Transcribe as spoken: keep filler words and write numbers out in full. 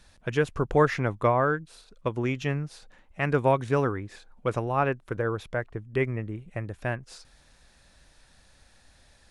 a just proportion of guards, of legions, and of auxiliaries was allotted for their respective dignity and defense.